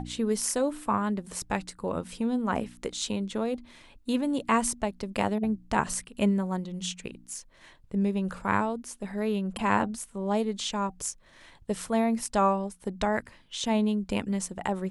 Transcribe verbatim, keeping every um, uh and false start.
She was so fond of the spectacle of human life that she enjoyed even the aspect of gathering dusk in the London streets. The moving crowds, the hurrying cabs, the lighted shops, the flaring stalls, the dark, shining dampness of everything.